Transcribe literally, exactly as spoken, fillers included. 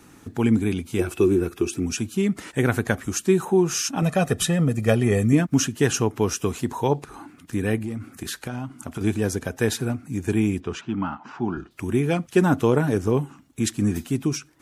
Πολύ μικρή ηλικία αυτοδίδακτος στη μουσική, έγραφε κάποιους στίχους, ανακάτεψε με την καλή έννοια μουσικές όπως το hip hop, τη reggae, τη ska. Από το δύο χιλιάδες δεκατέσσερα ιδρύει το σχήμα Full του Ρίγα και να τώρα εδώ η σκηνή δική τους